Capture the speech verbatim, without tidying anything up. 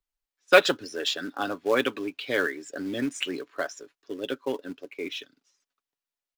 Such a position unavoidably carries immensely oppressive political implications.